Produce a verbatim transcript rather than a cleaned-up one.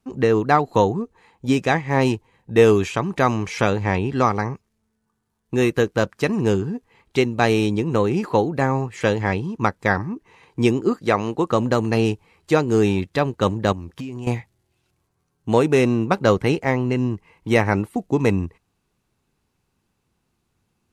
đều đau khổ, vì cả hai đều sống trong sợ hãi lo lắng. Người thực tập chánh ngữ trình bày những nỗi khổ đau, sợ hãi, mặc cảm, những ước vọng của cộng đồng này cho người trong cộng đồng kia nghe. Mỗi bên bắt đầu thấy an ninh và hạnh phúc của mình